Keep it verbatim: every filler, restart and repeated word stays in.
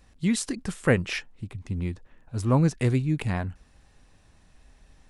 You stick to French, he continued, as long as ever you can.